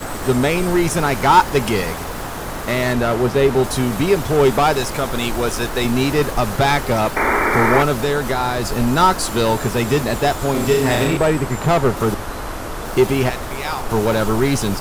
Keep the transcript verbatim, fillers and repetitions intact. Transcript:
the main reason I got the gig and uh, was able to be employed by this company was that they needed a backup for one of their guys in Knoxville, because they didn't, at that point, didn't have anybody that could cover for if he had to be out for whatever reasons.